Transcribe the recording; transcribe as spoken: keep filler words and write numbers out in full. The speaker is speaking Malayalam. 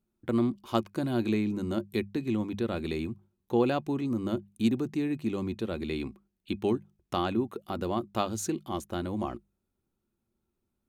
പട്ടണം ഹത്കനാഗലേയിൽ നിന്ന് എട്ട് കിലോമീറ്റർ അകലെയും കോലാപ്പൂരിൽ നിന്ന് ഇരുപത്തിയേഴ് കിലോമീറ്റർ അകലെയും ഇപ്പോൾ താലൂക്ക് അഥവാ തഹസിൽ ആസ്ഥാനവുമാണ്.